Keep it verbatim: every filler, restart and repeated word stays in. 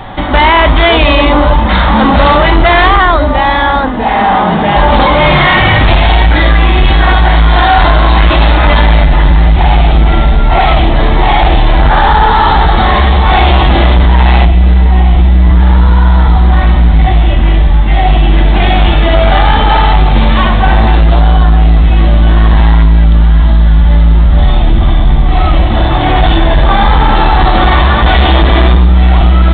Bad dreams. I'm going down, down, down, down.